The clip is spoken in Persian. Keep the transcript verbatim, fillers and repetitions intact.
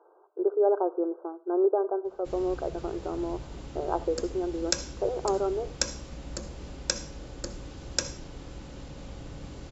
بی خیال قضیه میشن. من میبندم حسابامو، کد خانجامو از فیسبوک میام بیرون تا این آرامش